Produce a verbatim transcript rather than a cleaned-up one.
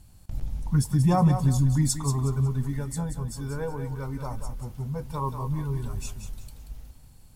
Questi diametri subiscono delle modificazioni considerevoli in gravidanza per permettere al bambino di nascere.